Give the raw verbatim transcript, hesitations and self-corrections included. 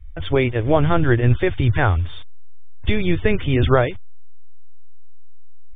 weight of one hundred fifty pounds. Do you think he is right?